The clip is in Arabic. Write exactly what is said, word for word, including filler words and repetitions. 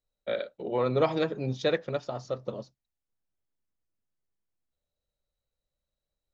آه، ونروح نف- نشارك في نفس عصارة القصب.